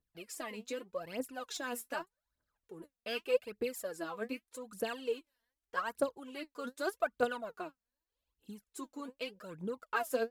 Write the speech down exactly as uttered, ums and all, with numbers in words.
नितळसाणीचेर बरेंच लक्ष आसता, पूण एके खेपे सजावटींत चूक जाल्ली ताचो उल्लेख करचोच पडटलो म्हाका. ही चुकून एक घडणूक आसत